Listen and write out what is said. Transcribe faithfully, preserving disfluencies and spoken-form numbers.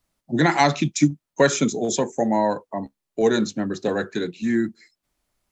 I'm going to ask you two questions also from our um, audience members directed at you.